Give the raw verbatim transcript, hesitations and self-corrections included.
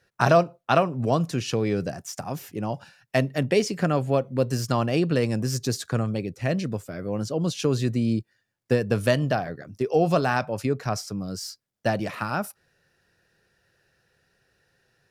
I don't I don't want to show you that stuff, you know? And and basically kind of what what this is now enabling, and this is just to kind of make it tangible for everyone, it almost shows you the the the Venn diagram, the overlap of your customers that you have.